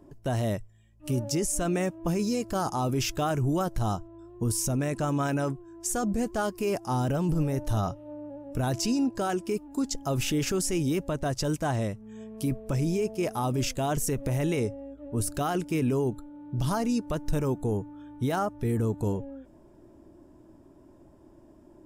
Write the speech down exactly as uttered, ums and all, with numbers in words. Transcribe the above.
लगता है कि जिस समय पहिए का आविष्कार हुआ था उस समय का मानव सभ्यता के आरंभ में था। प्राचीन काल के कुछ अवशेषों से ये पता चलता है कि पहिए के आविष्कार से पहले उस काल के लोग भारी पत्थरों को या पेड़ों को